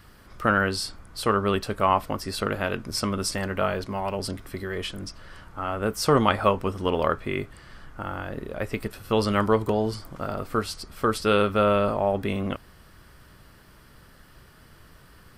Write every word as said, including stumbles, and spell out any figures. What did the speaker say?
printers sort of really took off once you sort of had some of the standardized models and configurations. Uh, that's sort of my hope with Little R P. Uh, I think it fulfills a number of goals. Uh, first, first of uh, all being